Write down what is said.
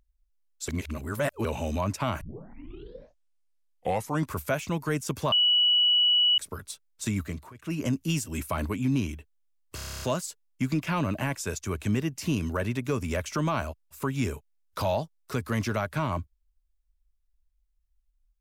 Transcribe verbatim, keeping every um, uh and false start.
Significant we're go home on time. Offering professional-grade supply experts so you can quickly and easily find what you need. Plus, you can count on access to a committed team ready to go the extra mile for you. Call, click Grainger dot com.